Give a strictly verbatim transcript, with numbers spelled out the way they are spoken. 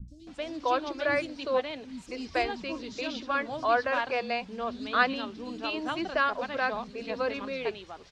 When Scotch Brite soap dispensing dish one order केलें आनी तीन दिसां उपरांत डिलिव्हरी मेळ्ळी.